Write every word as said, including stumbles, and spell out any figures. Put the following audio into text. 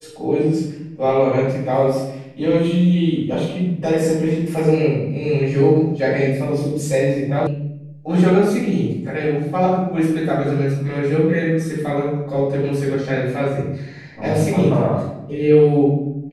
coisas, Valorant e tal. E hoje acho que daria certo a gente fazer um, um jogo, já que a gente falou sobre séries e tal. O jogo é o seguinte, cara, eu vou falar, vou explicar mais ou menos como é o jogo, e aí você fala qual tema você gostaria de fazer. É o Pronto, pode seguinte, falar. eu